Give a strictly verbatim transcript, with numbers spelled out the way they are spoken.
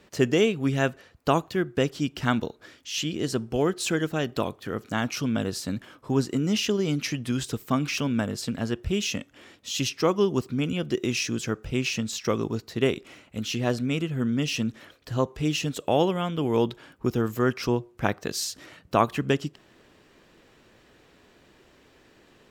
Today, we have Doctor Becky Campbell. She is a board-certified doctor of natural medicine who was initially introduced to functional medicine as a patient. She struggled with many of the issues her patients struggle with today, and she has made it her mission to help patients all around the world with her virtual practice. Doctor Becky